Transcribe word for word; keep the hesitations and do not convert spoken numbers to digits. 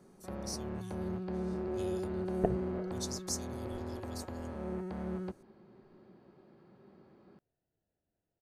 from a certain angle, um, which is upsetting.